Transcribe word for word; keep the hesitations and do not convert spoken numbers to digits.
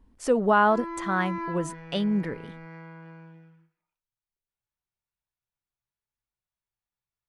So Wild Thyme was angry.